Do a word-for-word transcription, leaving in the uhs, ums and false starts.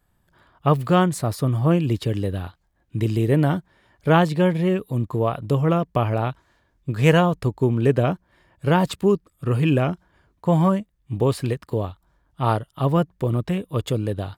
ᱟᱯᱷᱜᱟᱱ ᱥᱟᱥᱚᱱ ᱦᱚᱸᱭ ᱞᱤᱪᱟᱹᱲ ᱞᱮᱫᱟ, ᱫᱤᱞᱞᱤ ᱨᱮᱱᱟᱜ ᱨᱟᱡᱜᱟᱲ ᱨᱮ ᱩᱱᱠᱩᱣᱟᱜ ᱫᱚᱦᱲᱟ ᱯᱟᱦᱲᱟ ᱜᱷᱮᱨᱟᱣ ᱛᱷᱩᱠᱩᱢ ᱞᱮᱫᱟ, ᱨᱟᱡᱯᱩᱛ ᱨᱳᱦᱤᱞᱞᱟ ᱠᱚᱦᱚᱸᱭ ᱵᱚᱥ ᱞᱮᱫ ᱠᱚᱣᱟ ᱟᱨ ᱟᱣᱟᱫᱷ ᱯᱚᱱᱚᱛ ᱮ ᱚᱪᱚᱞ ᱞᱮᱫᱟ ᱾